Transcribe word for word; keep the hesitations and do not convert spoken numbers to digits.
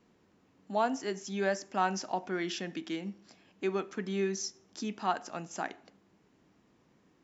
once its U S plant's operation begin it would produce key parts on site